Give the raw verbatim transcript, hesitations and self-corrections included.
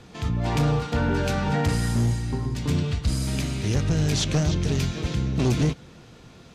Я теж кантри люблю.